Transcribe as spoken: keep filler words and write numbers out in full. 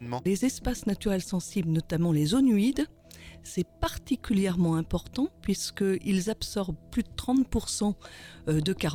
Les espaces naturels sensibles, notamment les zones humides, c'est particulièrement important puisqu'ils absorbent plus de trente pour cent de carbone.